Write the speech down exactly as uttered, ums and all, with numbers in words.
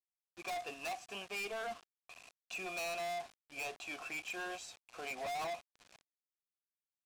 You got the Nest Invader, two mana, you get two creatures, pretty well.